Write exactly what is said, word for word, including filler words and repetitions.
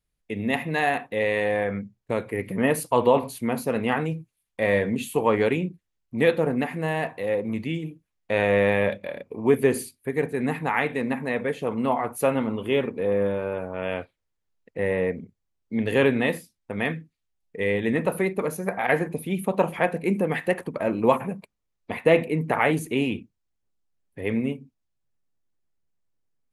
ان احنا آم، ك- ك- كناس ادults مثلا يعني آه، مش صغيرين، نقدر ان احنا آه، نديل آه، آه، with this فكره ان احنا عادي ان احنا يا باشا بنقعد سنه من غير آه، آه، من غير الناس، تمام. آه، لان انت في تبقى اساسا عايز، انت في فتره في حياتك انت محتاج تبقى لوحدك، محتاج انت عايز ايه، فاهمني؟